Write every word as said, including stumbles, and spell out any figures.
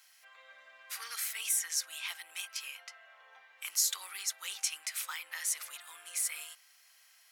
full of faces we haven't met yet, and stories waiting to find us if we'd only say